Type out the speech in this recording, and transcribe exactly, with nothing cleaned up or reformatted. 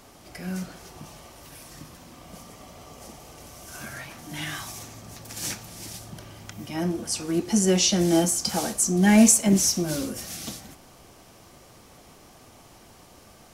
Go. All right, now, again, let's reposition this till it's nice and smooth.